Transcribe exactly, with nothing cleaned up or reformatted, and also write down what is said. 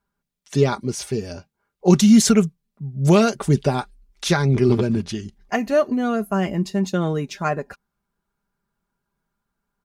the atmosphere? Or do you sort of work with that jangle of energy? I don't know if I intentionally try to